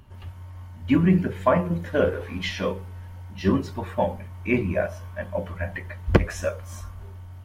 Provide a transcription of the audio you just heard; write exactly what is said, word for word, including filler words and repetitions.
During the final third of each show, Jones performed arias and operatic excerpts.